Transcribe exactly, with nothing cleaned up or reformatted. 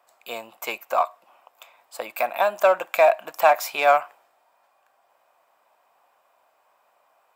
in TikTok. So you can enter the, the text here.